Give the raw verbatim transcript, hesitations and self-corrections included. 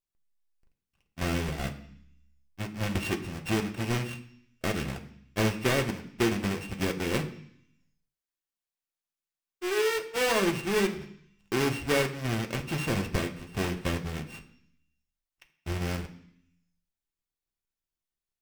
My, uh, membership to the gym, because I was, I don't know, I was driving thirty minutes to get there. All I was doing was riding an exercise bike for forty-five minutes. And, uh,